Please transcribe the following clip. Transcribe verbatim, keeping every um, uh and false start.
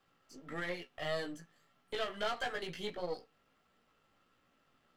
great, and, you know, not that many people